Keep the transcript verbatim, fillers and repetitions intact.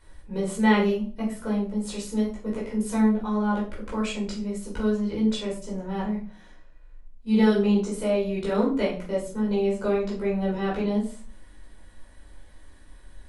"Miss Maggie!" exclaimed Mister Smith, with a concern all out of proportion to his supposed interest in the matter, "you don't mean to say you don't think this money is going to bring them happiness?"